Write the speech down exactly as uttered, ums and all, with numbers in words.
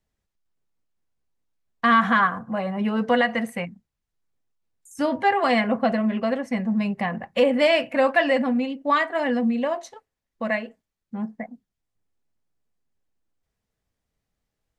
Ajá, bueno, yo voy por la tercera. Súper buena, los cuatro mil cuatrocientos me encanta. Es de, creo que el de dos mil cuatro, del dos mil ocho, por ahí, no sé.